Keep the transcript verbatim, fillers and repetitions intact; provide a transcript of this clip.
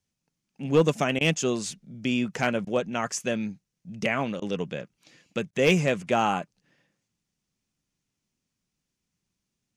will the financials be kind of what knocks them down a little bit? But they have got